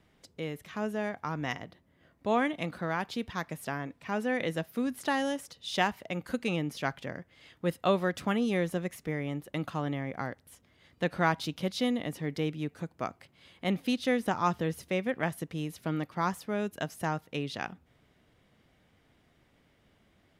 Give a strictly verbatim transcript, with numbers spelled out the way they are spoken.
is Kausar Ahmed. Born in Karachi, Pakistan, Kausar is a food stylist, chef, and cooking instructor with over twenty years of experience in culinary arts. The Karachi Kitchen is her debut cookbook and features the author's favorite recipes from the crossroads of South Asia.